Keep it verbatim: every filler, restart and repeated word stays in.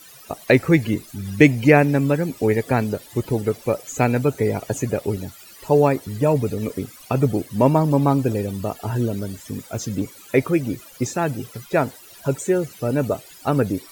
ꯑꯩꯈꯣꯏꯒꯤ ꯕꯤꯒ꯭ꯌꯥꯟꯅ ꯃꯔꯝ ꯑꯣꯏꯔꯀꯥꯟꯗ ꯄꯨꯊꯣꯛꯂꯛꯄ ꯁꯥꯟꯅꯕ ꯀꯌꯥ ꯑꯁꯤꯗ ꯑꯣꯏꯅ ꯊꯋꯥꯏ ꯌꯥꯎꯕꯗꯧꯅ ꯎꯏ ꯑꯗꯨꯕꯨ ꯃꯃꯥꯡ ꯃꯃꯥꯡꯗ ꯂꯩꯔꯝꯕ ꯑꯍꯜ ꯂꯃꯟꯁꯤꯡ ꯑꯁꯤꯗꯤ ꯑꯩꯈꯣꯏꯒꯤ ꯏꯁꯥꯒꯤ ꯍꯛꯆꯥꯡ ꯍꯛꯁꯦꯜ ꯐꯅꯕ ꯑꯃꯗꯤ